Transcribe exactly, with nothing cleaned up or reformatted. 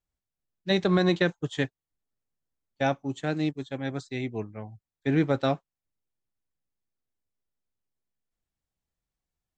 नहीं तो मैंने क्या पूछे, क्या पूछा नहीं पूछा, मैं बस यही बोल रहा हूँ। फिर भी बताओ।